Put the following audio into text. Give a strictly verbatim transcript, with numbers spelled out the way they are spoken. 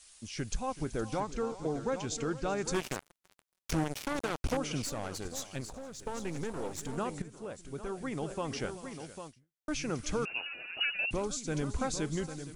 should talk with their doctor or registered dietitian to ensure their portion sizes and corresponding minerals do not conflict with their renal function. Nutrition of turkey boasts an impressive nutrition.